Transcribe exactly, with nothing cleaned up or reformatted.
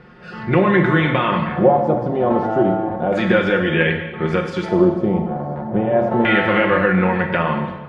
Norman Greenbaum walks up to me on the street, as he does every day, because that's just the routine. And he asks me if I've ever heard of Norm Macdonald.